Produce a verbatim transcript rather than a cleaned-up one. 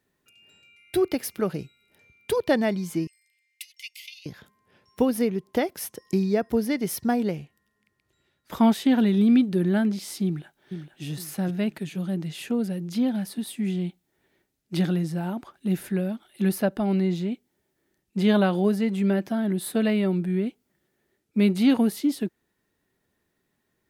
Tout explorer, tout analyser, tout écrire, poser le texte et y apposer des smileys. Franchir les limites de l'indicible. Je savais que j'aurais des choses à dire à ce sujet. Dire les arbres, les fleurs et le sapin enneigé. Dire la rosée du matin et le soleil embué. Mais dire aussi ce